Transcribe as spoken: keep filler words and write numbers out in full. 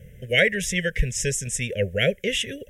wide receiver consistency a route issue?